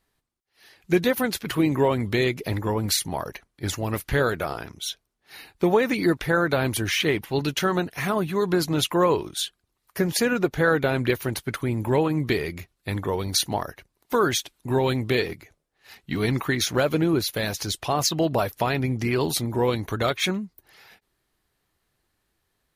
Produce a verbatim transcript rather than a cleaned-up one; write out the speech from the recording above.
The difference between growing big and growing smart is one of paradigms. The way that your paradigms are shaped will determine how your business grows. Consider the paradigm difference between growing big and growing smart. First, growing big. You increase revenue as fast as possible by finding deals and growing production.